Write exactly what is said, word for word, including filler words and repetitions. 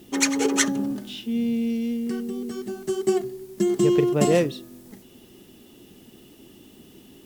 Я притворяюсь?